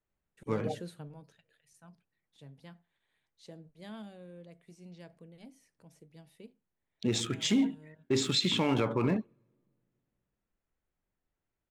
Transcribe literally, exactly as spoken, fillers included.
Tu vois, des Ouais. choses vraiment très très simples. J'aime bien. J'aime bien euh, la cuisine japonaise quand c'est bien fait. Les sushis, Euh, les sushis sont japonais.